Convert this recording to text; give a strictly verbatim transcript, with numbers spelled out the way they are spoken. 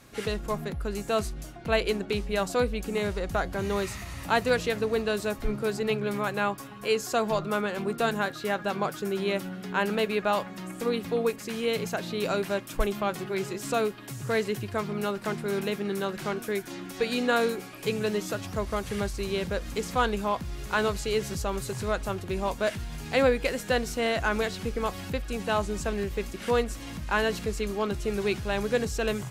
a bit of profit because he does play in the B P L. Sorry if you can hear a bit of background noise. I do actually have the windows open because in England right now it is so hot at the moment, and we don't actually have that much in the year, and maybe about three, four weeks a year it's actually over twenty-five degrees. It's so crazy if you come from another country or live in another country. But you know, England is such a cold country most of the year, but it's finally hot, and obviously it is the summer, so it's the right time to be hot. But anyway, we get this Dennis here, and we actually pick him up for fifteen thousand seven hundred fifty coins, and as you can see, we won the team of the week play, and we're going to sell him